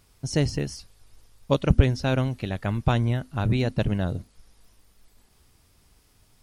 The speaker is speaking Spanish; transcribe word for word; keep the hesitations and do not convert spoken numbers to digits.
Los franceses, otros pensaron que la campaña había terminado.